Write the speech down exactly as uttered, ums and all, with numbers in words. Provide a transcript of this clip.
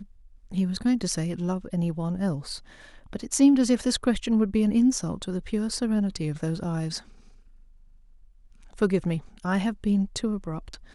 He was going to say, love anyone else, but it seemed as if this question would be an insult to the pure serenity of those eyes. "Forgive me, I have been too abrupt.